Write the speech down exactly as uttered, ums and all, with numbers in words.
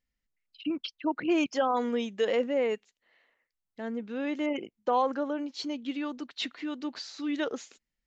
Çünkü çok heyecanlıydı, evet. Yani böyle dalgaların içine giriyorduk, çıkıyorduk, suyla ıs